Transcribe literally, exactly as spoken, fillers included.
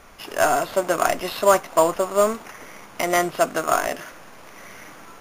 uh, subdivide. Just select both of them, and then subdivide.